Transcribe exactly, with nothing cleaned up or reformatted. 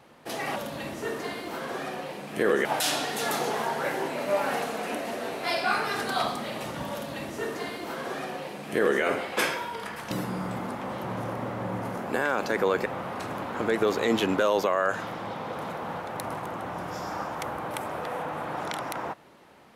Here we go. Here we go. Now take a look at how big those engine bells are.